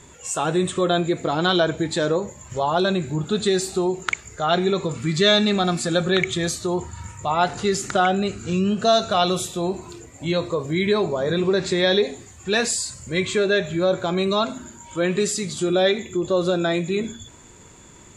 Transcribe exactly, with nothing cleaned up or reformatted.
సాధించుకోవడానికి ప్రాణాలు అర్పించారో వాళ్ళని గుర్తు చేస్తూ కార్గిల్ ఒక విజయాన్ని మనం సెలబ్రేట్ చేస్తూ పాకిస్తాన్ని ఇంకా కాలుస్తూ ఈ యొక్క వీడియో వైరల్ కూడా చేయాలి. Plus make sure that you are coming on twenty six July two thousand nineteen